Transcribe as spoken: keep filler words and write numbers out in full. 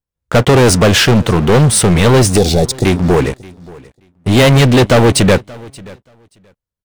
которая с большим трудом сумела сдержать крик боли. «Я не для того тебя